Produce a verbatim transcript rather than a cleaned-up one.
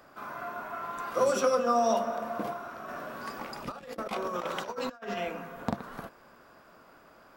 表彰状、内閣総理大臣。